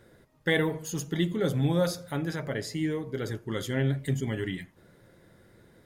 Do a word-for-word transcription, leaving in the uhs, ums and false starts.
Pero sus películas mudas han desaparecido de la circulación en su mayoría.